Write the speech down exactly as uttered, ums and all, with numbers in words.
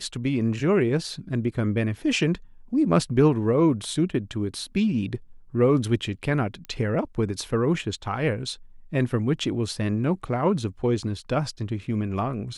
to be injurious and become beneficent, we must build roads suited to its speed, roads which it cannot tear up with its ferocious tires, and from which it will send no clouds of poisonous dust into human lungs.